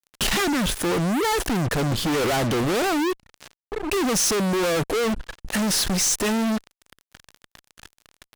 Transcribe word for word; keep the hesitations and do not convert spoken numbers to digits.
cannot for nothing come here right away. Give us some work, or else we stay